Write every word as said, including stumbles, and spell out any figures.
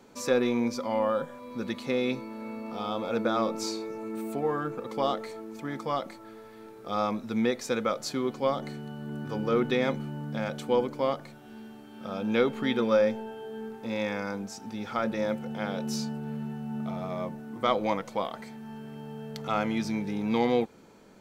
Settings are the decay um, at about four o'clock, three o'clock, um, the mix at about two o'clock, the low damp at twelve o'clock, uh, no pre-delay, and the high damp at uh, about one o'clock. I'm using the normal